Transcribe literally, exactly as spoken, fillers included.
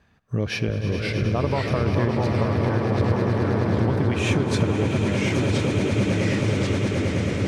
Russia. Russia. A lot of authoritarianism. One thing we should celebrate.